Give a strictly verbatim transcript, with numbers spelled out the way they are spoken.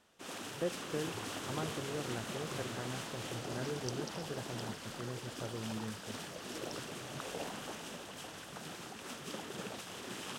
Bechtel ha mantenido relaciones cercanas con funcionarios de muchas de las administraciones estadounidenses.